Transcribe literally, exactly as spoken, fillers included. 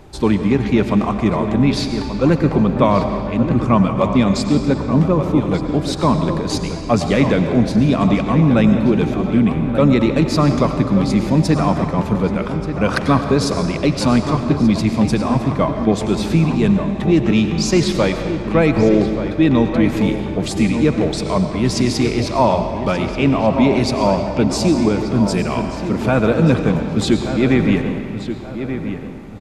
Tot die weergee van akkurate nuus, billike kommentaar en programme wat nie aanstootlik, onwelvoeglik of skadelik is nie. As jy dink ons nie aan die aanlyn kode voldoen nie, kan jy die Uitsaai-Klagtekommissie van Suid-Afrika verwittig. Rig klagtes aan die Uitsaai-Klagtekommissie van Suid-Afrika, posbus vier een twee drie ses vyf, Craig Hall twee nul twee vier of stuur die e-pos aan b c c s a by n a b s a punt co punt z a. Vir verdere inligting besoek w w w punt